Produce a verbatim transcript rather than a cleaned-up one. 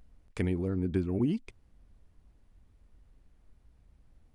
Can he learn it in a week?